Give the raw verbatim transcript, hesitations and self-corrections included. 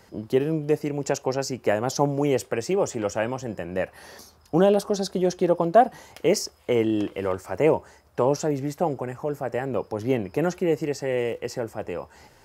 quieren decir muchas cosas y que además son muy expresivos y lo sabemos entender. Una de las cosas que yo os quiero contar es el, el olfateo. Todos habéis visto a un conejo olfateando. Pues bien, ¿qué nos quiere decir ese, ese olfateo?